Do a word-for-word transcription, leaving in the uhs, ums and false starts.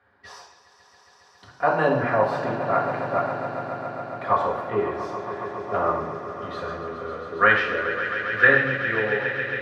And then how steep that, that cutoff is, um, you say the ratio, then you're